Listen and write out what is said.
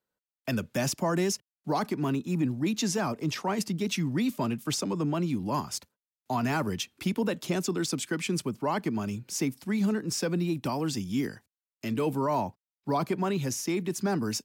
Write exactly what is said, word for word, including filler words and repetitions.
And the best part is, Rocket Money even reaches out and tries to get you refunded for some of the money you lost. On average, people that cancel their subscriptions with Rocket Money save three hundred seventy-eight dollars a year. And overall, Rocket Money has saved its members